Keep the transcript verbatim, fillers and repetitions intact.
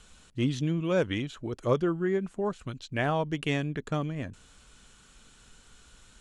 These new levies, with other reinforcements, now began to come in.